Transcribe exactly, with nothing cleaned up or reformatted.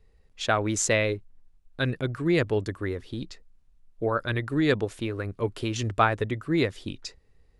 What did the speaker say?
Shall we say, an agreeable degree of heat, or an agreeable feeling occasioned by the degree of heat?